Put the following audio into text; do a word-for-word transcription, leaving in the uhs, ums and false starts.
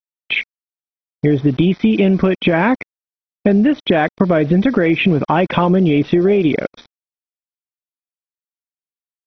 Here's the D C input jack, and this jack provides integration with iCommon Yaesu radios.